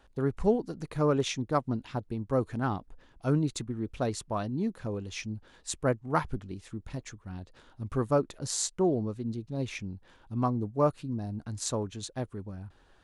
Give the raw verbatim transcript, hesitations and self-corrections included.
The report that the coalition government had been broken up, only to be replaced by a new coalition, spread rapidly through Petrograd and provoked a storm of indignation among the working men and soldiers everywhere.